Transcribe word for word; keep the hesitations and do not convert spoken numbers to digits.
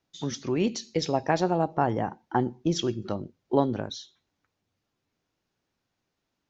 construïts és la Casa de la Palla, en Islington, Londres.